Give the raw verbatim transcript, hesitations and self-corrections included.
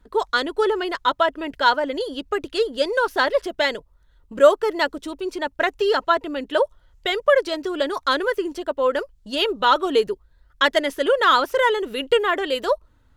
నాకు అనుకూలమైన అపార్ట్మెంట్ కావాలని ఇప్పటికే ఎన్నోసార్లు చెప్పాను. బ్రోకర్ నాకు చూపించిన ప్రతీ అపార్ట్మెంట్లో పెంపుడు జంతువులను అనుమతించకపోవడం ఏం బాగోలేదు. అతనసలు నా అవసరాలను వింటున్నాడో లేదో.